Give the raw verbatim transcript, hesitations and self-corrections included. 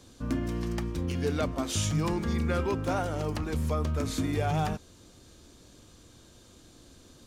y de la pasión inagotable fantasía.